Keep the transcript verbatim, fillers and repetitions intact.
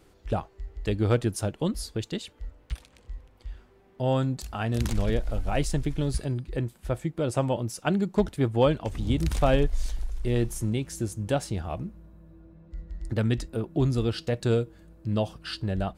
klar, der gehört jetzt halt uns, richtig? Und eine neue Reichsentwicklung ist verfügbar. Das haben wir uns angeguckt. Wir wollen auf jeden Fall als nächstes das hier haben, damit äh, unsere Städte noch schneller